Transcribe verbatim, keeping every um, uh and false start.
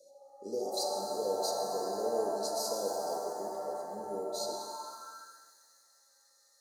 lives and works in the Lower East Side neighborhood of New York City.